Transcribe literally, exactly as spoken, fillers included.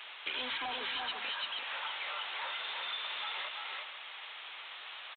Я не смогу видеть без тебя.